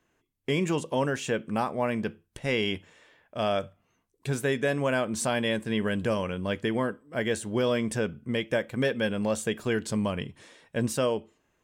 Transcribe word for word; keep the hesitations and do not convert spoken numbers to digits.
Angels ownership not wanting to pay, uh, because they then went out and signed Anthony Rendon, and like they weren't, I guess, willing to make that commitment unless they cleared some money. And so